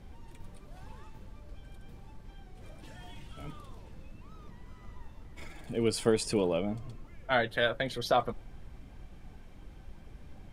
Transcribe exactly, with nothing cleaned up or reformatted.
It was first to eleven. All right, chat. Thanks for stopping.